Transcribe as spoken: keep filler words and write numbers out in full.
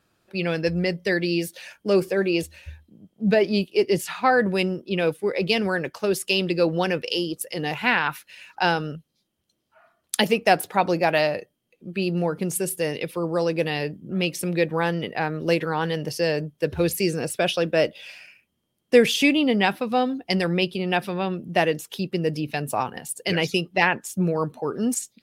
you know, in the mid thirties, low thirties. But you, it, it's hard when, you know, if we're, again, we're in a close game to go one of eight and a half. Um, I think that's probably got to be more consistent if we're really going to make some good run um, later on in the, uh, the postseason, especially. But they're shooting enough of them and they're making enough of them that it's keeping the defense honest. And yes. I think that's more important